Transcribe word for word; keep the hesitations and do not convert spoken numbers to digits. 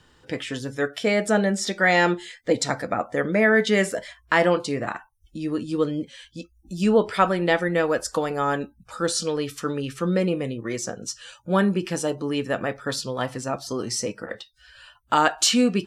pictures of their kids on Instagram. They talk about their marriages. I don't do that. You, you will, you, you will probably never know what's going on personally for me for many, many reasons. One, because I believe that my personal life is absolutely sacred. Uh, two, because